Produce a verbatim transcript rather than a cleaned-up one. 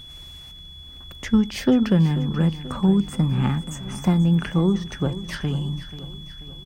Two children in red coats and hats standing close to a train.